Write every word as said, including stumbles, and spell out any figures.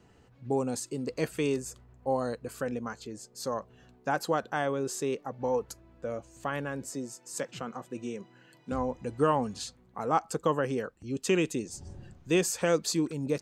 bonus in the F As or the friendly matches. So that's what I will say about the finances section of the game. Now the grounds, a lot to cover here. Utilities. This helps you in getting